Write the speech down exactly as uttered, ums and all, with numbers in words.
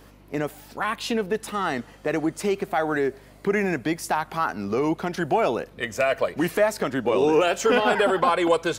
in a fraction of the time that it would take if I were to put it in a big stock pot and low country boil it. Exactly. We fast country boil it. Let's remind everybody what this